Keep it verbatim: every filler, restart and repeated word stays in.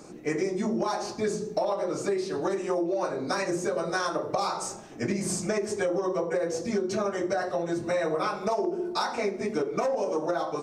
and then you watch this organization, Radio One and ninety-seven point nine The Box, and these snakes that work up there and still turn their back on this man, when I know I can't think of no other rappers